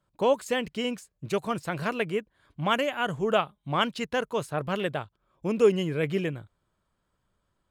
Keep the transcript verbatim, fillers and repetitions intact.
ᱠᱳᱠᱥ and kings ᱡᱚᱠᱷᱚᱱ ᱥᱟᱸᱜᱷᱟᱨ ᱞᱟᱹᱜᱤᱫ ᱢᱟᱨᱮ ᱟᱨ ᱦᱩᱲᱟᱹᱜ ᱢᱟᱱᱪᱤᱛᱟᱹᱨ ᱠᱚ ᱥᱟᱨᱵᱷᱟᱨ ᱞᱮᱫᱟ ᱩᱱᱫᱚ ᱤᱧᱤᱧ ᱨᱟᱹᱜᱤ ᱞᱮᱱᱟ ᱾